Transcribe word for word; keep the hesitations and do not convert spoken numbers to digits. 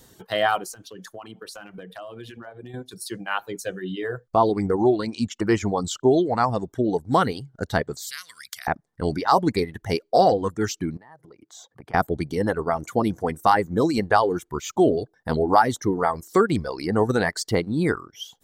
pay out essentially twenty percent of their television revenue to the student athletes every year. Following the ruling, each Division I school will now have a pool of money, a type of salary cap, and will be obligated to pay all of their student athletes. The cap will begin at around twenty point five million dollars per school and will rise to around thirty million dollars over the next ten years.